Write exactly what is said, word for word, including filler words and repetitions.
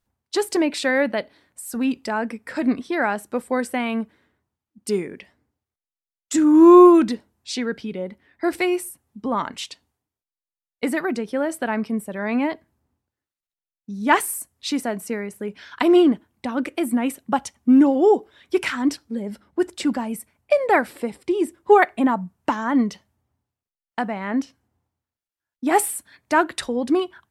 just to make sure that sweet Doug couldn't hear us before saying, "Dude." "Dude," she repeated, her face blanched. "Is it ridiculous that I'm considering it?" "Yes," she said seriously. "I mean, Doug is nice, but no, you can't live with two guys in their fifties who are in a band." "A band?" "Yes, Doug told me